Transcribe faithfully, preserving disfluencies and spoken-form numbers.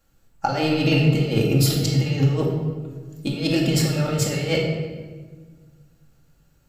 అలాగే vehicle insurance తెలియదు, ఈ వెహికల్ తీసుకునే వాళ్ళు సరే